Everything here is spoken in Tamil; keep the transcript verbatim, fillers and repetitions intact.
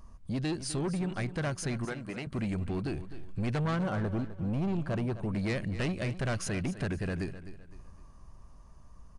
இது சோடியம் ஐதராக்சைடுடன் வினைபுரியும் போது மிதமான அளவில் நீரில் கரையக்கூடிய டை ஐதராக்சைடை தருகிறது.